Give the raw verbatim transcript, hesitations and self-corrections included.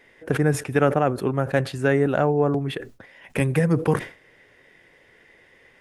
انت في ناس كتيرة طالعة بتقول ما كانش زي الأول ومش كان جامد برضه.